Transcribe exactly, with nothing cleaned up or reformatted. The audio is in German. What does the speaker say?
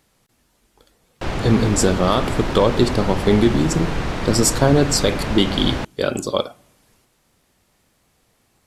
Im Inserat wird deutlich darauf hingewiesen, dass es keine Zweck-W G werden soll.